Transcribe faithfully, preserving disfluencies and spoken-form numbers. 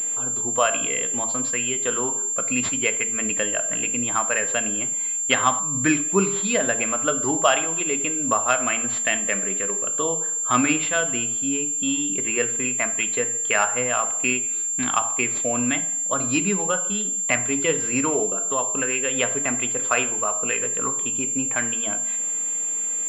और धूप आ रही है, मौसम सही है, चलो पतली सी जैकेट में निकल जाते हैं, लेकिन यहाँ पर ऐसा नहीं है। यहाँ बिल्कुल ही अलग है, मतलब धूप आ रही होगी लेकिन बाहर माइनस टेन टेम्परेचर होगा। तो हमेशा देखिए कि रियल फील्ड टेम्परेचर क्या है आपके आपके फ़ोन में, और ये भी होगा कि टेम्परेचर ज़ीरो होगा तो आपको लगेगा, या फिर टेम्परेचर फाइव होगा, आपको लगेगा चलो ठीक है इतनी ठंड नहीं है।